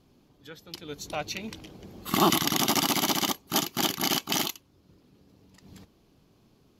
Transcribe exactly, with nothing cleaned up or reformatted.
Just until it's touching.